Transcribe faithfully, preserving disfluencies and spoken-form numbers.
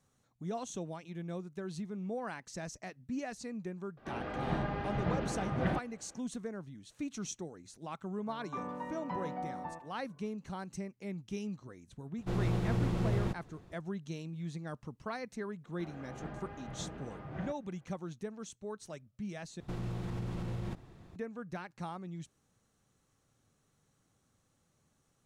We also want you to know that there's even more access at B S N Denver dot com. On the website, you'll find exclusive interviews, feature stories, locker room audio, film breakdowns, live game content, and game grades, where we grade every player after every game using our proprietary grading metric for each sport. Nobody covers Denver sports like B S N Denver dot com and use